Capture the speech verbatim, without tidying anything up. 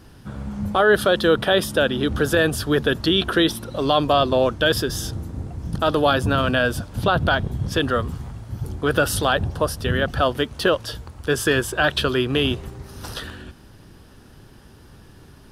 I refer to a case study who presents with a decreased lumbar lordosis, otherwise known as flat back syndrome, with a slight posterior pelvic tilt. This is actually me.